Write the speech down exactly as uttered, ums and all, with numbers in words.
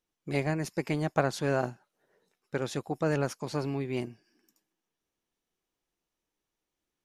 Megan es pequeña para su edad, pero se ocupa de las cosas muy bien.